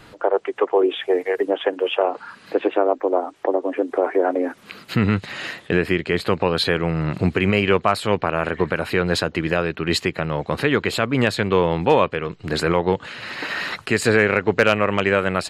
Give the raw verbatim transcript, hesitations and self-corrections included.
que repito, pois que, que viña sendo xa desexada pola, pola conxunto da ciudadanía. Uh-huh. É dicir, que isto pode ser un, un primeiro paso para a recuperación desa actividade turística no concello, que xa viña sendo boa, pero desde logo que se recupera a normalidade na